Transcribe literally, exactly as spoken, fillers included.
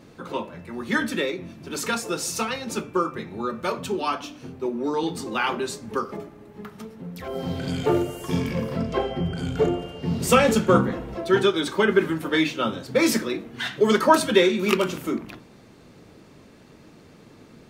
Klopek, and we're here today to discuss the science of burping. We're about to watch the world's loudest burp. The science of burping. Turns out there's quite a bit of information on this. Basically, over the course of a day, you eat a bunch of food.